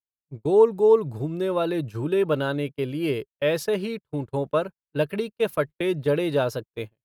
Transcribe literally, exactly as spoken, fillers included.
गोल गोल घूमने वाले झूले बनाने के लिए ऐसे ही ठूंठों पर लकड़ी के फट्टे जड़े जा सकते हैं।